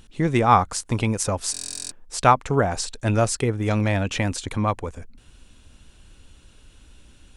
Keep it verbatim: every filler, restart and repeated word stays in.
Here the ox, thinking itself s stopped to rest, and thus gave the young man a chance to come up with it.